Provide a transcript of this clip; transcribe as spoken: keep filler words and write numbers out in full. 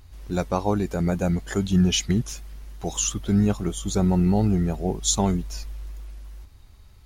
La parole est à Madame Claudine Schmid, pour soutenir le sous-amendement numéro cent huit.